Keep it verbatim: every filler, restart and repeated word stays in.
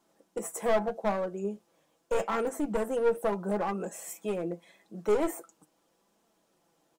It's terrible quality. It honestly doesn't even feel good on the skin. This